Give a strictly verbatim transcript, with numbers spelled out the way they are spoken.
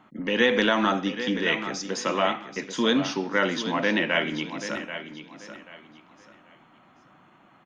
Bere belaunaldikideek ez bezala, ez zuen surrealismoaren eraginik izan.